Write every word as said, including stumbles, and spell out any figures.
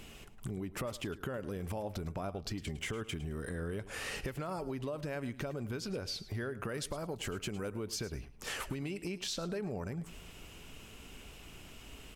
We trust you're currently involved in a Bible teaching church in your area. If not, we'd love to have you come and visit us here at Grace Bible Church in Redwood City. We meet each Sunday morning